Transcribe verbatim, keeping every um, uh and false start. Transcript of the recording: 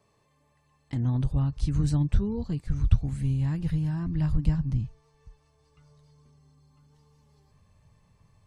Un endroit qui vous entoure et que vous trouvez agréable à regarder.